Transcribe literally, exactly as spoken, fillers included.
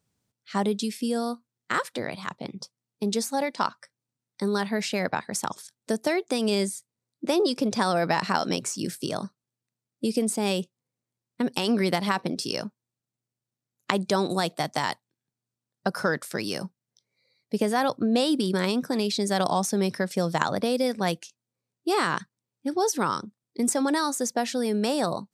How did you feel after it happened? And just let her talk and let her share about herself. The third thing is, then you can tell her about how it makes you feel. You can say, I'm angry that happened to you. I don't like that that occurred for you. Because that'll, maybe my inclination is that'll also make her feel validated. Like, yeah, it was wrong. And someone else, especially a male,